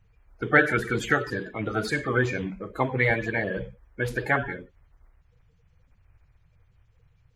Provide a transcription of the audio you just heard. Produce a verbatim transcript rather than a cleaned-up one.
The bridge was constructed under the supervision of company engineer Mister Campion.